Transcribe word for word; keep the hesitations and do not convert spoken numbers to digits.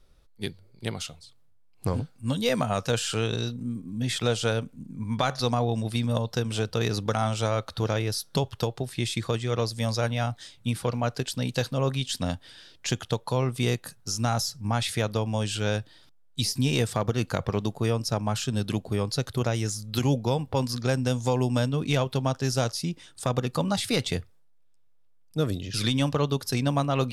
Nie, nie ma szans. No. no nie ma, a też myślę, że bardzo mało mówimy o tym, że to jest branża, która jest top topów, jeśli chodzi o rozwiązania informatyczne i technologiczne. Czy ktokolwiek z nas ma świadomość, że istnieje fabryka produkująca maszyny drukujące, która jest drugą pod względem wolumenu i automatyzacji fabryką na świecie? No widzisz. Z linią produkcyjną analogiczną